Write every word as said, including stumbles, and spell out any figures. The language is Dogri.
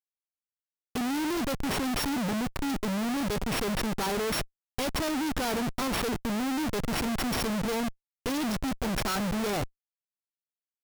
Immunodeficiency mimicry immunodeficiency virus, H I वी कारण हासिल immunodeficiency syndrome, एड्स की पहचान भी है।